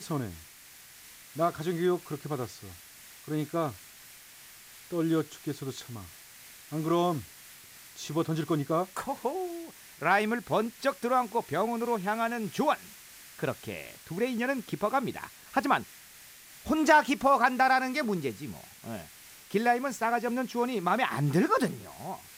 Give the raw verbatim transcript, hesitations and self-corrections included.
선해. 나 가정교육 그렇게 받았어. 그러니까 떨려 죽겠어도 참아. 안 그럼 집어 던질 거니까. 코호, 라임을 번쩍 들어안고 병원으로 향하는 조언. 그렇게 둘의 인연은 깊어갑니다. 하지만 혼자 깊어간다라는 게 문제지 뭐. 예. 길라임은 싸가지 없는 주원이 마음에 안 들거든요.